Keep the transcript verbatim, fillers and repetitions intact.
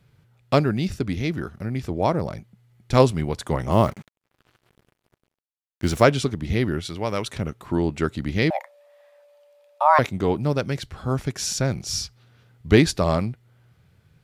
underneath the behavior, underneath the waterline, tells me what's going on. Because if I just look at behavior, it says, wow, that was kind of cruel, jerky behavior. I can go, no, that makes perfect sense based on